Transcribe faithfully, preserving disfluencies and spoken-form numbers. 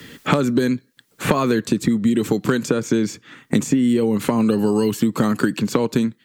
husband, father to two beautiful princesses, and C E O and founder of Orosu Concrete Consulting.